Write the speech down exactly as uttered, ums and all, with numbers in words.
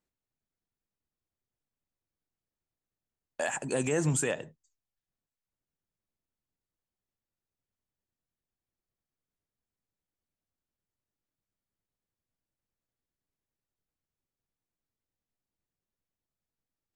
جهاز مساعد.